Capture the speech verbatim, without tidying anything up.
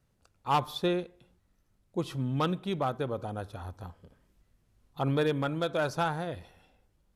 आपसे कुछ मन की बातें बताना चाहता हूँ और मेरे मन में तो ऐसा है